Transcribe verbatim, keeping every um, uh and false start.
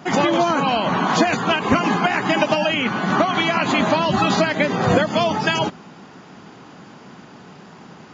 Chestnut comes back into the lead. Kobayashi falls to second. They're both now